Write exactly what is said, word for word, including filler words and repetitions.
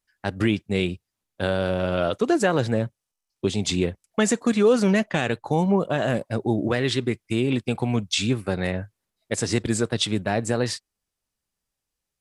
a Britney, uh, todas elas, né? Hoje em dia. Mas é curioso, né, cara, como a, a, o L G B T ele tem como diva, né? Essas representatividades, elas